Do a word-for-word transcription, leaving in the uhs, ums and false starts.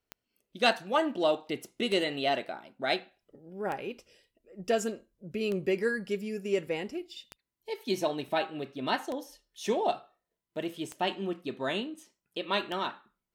You got one bloke that's bigger than the other guy, right? Right. Doesn't being bigger give you the advantage? If you're only fighting with your muscles, sure. But if you're fighting with your brains, it might not.